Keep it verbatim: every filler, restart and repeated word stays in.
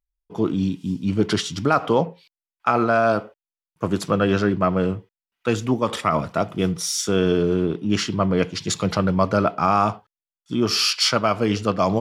i, i, i wyczyścić blatu, ale powiedzmy, no jeżeli mamy, to jest długotrwałe, tak? Więc y, jeśli mamy jakiś nieskończony model, a już trzeba wyjść do domu,